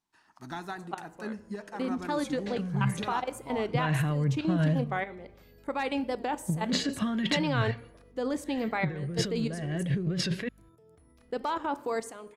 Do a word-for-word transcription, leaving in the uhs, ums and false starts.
The intelligently classifies and adapts to the changing environment, providing the best settings depending on the listening environment that the user is in. The Baja four sound